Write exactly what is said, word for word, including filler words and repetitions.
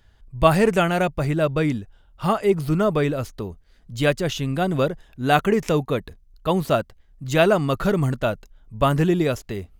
बाहेर जाणारा पहिला बैल हा एक जुना बैल असतो, ज्याच्या शिंगांवर लाकडी चौकट कंसात ज्याला मखर म्हणतात बांधलेली असते.